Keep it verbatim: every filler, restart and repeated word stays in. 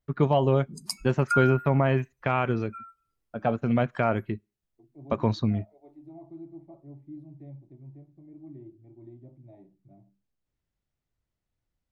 porque o valor dessas coisas são mais caros aqui. Acaba sendo mais caro aqui Eu vou pra te, consumir. eu vou te dizer uma coisa que eu, fa- eu fiz um tempo. Teve um tempo que eu mergulhei, mergulhei de apneia, né?